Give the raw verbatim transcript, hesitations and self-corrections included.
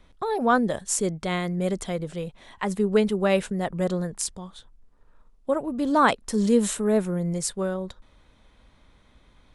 "I wonder," said Dan meditatively, as we went away from that redolent spot, "what it would be like to live forever in this world."